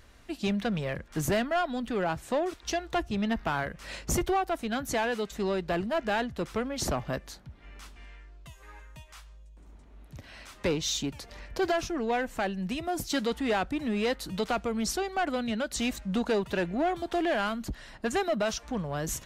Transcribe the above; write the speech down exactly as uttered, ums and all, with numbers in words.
Rikim të mirë. Zemra mund t'ju ra fort që në takimin e parë. Situata financiare do të fillojë dal nga dal të përmirësohet. Peshqit. Të dashuruar, falëndimës që do t'ju japin yjet do ta përmirësojnë marrëdhënien në çift duke u treguar më tolerant dhe më bashkëpunues.